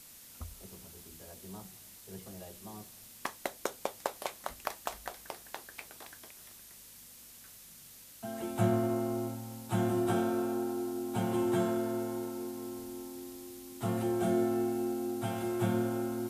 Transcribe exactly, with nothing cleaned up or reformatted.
音させていただきます。よろしくお願いします。